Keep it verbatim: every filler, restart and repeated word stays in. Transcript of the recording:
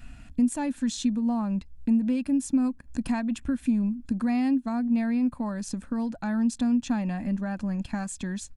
In ciphers she belonged, in the bacon smoke, the cabbage perfume, the grand Wagnerian chorus of hurled ironstone china and rattling casters.